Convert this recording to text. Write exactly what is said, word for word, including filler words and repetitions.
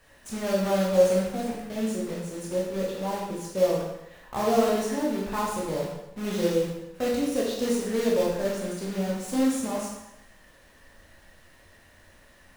It's merely one of those unpleasant coincidences with which life is filled, although it is hardly possible, usually, for two such disagreeable persons to be on the same small